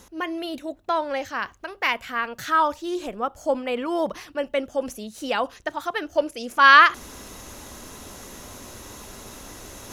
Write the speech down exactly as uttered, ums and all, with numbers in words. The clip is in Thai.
มันมีทุกตรงเลยค่ะตั้งแต่ทางเข้าที่เห็นว่าพรมในรูปมันเป็นพรมสีเขียวแต่พอเขาเป็นพรมสีฟ้า